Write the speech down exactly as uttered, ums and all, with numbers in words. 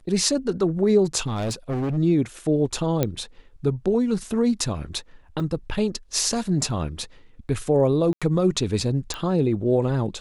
It is said that the wheel tyres are renewed four times, the boiler three times, and the paint seven times before a locomotive is entirely worn out.